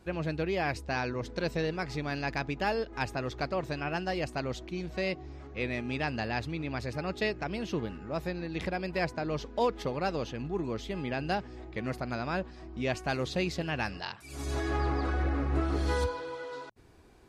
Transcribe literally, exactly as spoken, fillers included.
Tenemos en teoría hasta los trece de máxima en la capital, hasta los catorce en Aranda y hasta los quince en Miranda. Las mínimas esta noche también suben, lo hacen ligeramente hasta los ocho grados en Burgos y en Miranda, que no está nada mal, y hasta los seis en Aranda.